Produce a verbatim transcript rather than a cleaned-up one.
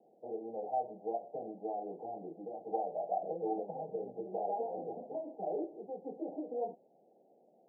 Well, you know, how to send you dry your canvas, you don't have to worry about that. It's all in the